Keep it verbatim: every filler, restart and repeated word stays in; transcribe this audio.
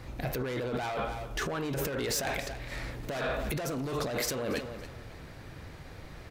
at the rate of about twenty to thirty a second, but it doesn't look like still image.